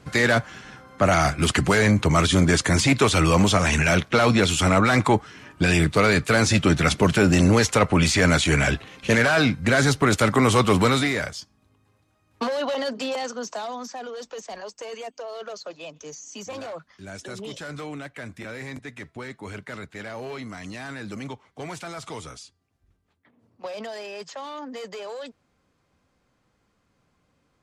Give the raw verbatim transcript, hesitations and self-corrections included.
carretera, para los que pueden tomarse un descansito. Saludamos a la general Claudia Susana Blanco, la directora de Tránsito y Transporte de nuestra Policía Nacional. General, gracias por estar con nosotros. Buenos días. Muy buenos días, Gustavo. Un saludo especial a usted y a todos los oyentes. Sí, señor. La, la está escuchando una cantidad de gente que puede coger carretera hoy, mañana, el domingo. ¿Cómo están las cosas? Bueno, de hecho, desde hoy